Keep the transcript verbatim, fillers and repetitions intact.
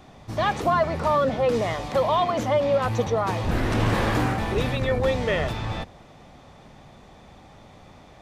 That's why we call him Hangman. He'll always hang you out to dry. Leaving your wingman.